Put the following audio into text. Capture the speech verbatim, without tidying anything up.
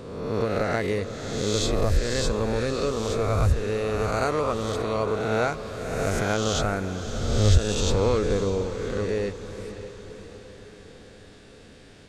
Bueno, la verdad que dos situaciones, en dos momentos, no hemos sido capaces de, de pararlo cuando hemos tenido la oportunidad. Al final nos han, nos han hecho ese gol, pero creo que